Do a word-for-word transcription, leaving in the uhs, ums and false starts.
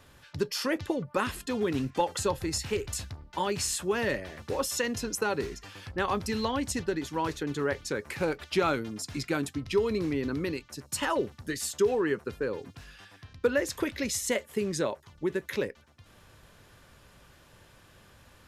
The triple BAFTA-winning box office hit, I Swear. What a sentence that is. Now, I'm delighted that its writer and director, Kirk Jones, is going to be joining me in a minute to tell this story of the film. But let's quickly set things up with a clip.